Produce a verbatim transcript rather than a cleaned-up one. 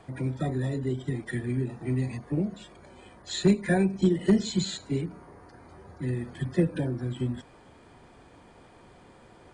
Facultà de la L D qui a recueilli la première réponse, c'est quand il insistait, euh, peut-être dans une